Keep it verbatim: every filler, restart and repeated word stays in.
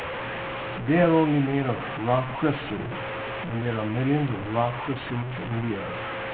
They are only made of rock crystals, and there are millions of rock crystals in the earth.